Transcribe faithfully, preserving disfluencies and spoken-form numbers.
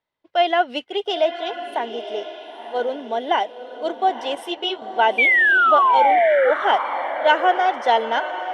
पहिला विक्री केल्याचे सांगितले. वरून मल्हार उर्फ जेसीबी वाणी व अरुण ओहार राहणार जालना